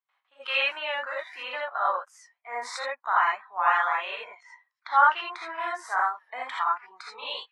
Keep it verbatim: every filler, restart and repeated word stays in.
He gave me a good feed of oats and stood by while I ate it, talking to himself and talking to me.